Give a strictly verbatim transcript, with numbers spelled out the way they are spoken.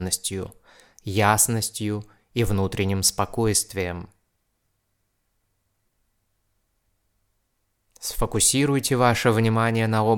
ясностью и внутренним спокойствием. Сфокусируйте ваше внимание на